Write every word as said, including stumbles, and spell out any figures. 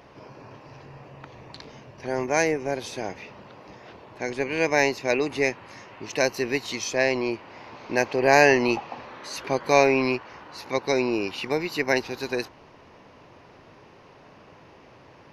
Tramwaje w Warszawie. Także proszę Państwa, ludzie już tacy wyciszeni, naturalni, spokojni, spokojniejsi. Bo wiecie Państwo, co to jest